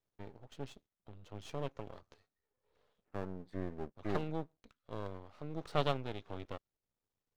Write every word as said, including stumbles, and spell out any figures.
혹시 시, 엄청 시원했던 것 같아. 현지 뭐 그, 한국 어 한국 사장들이 거기다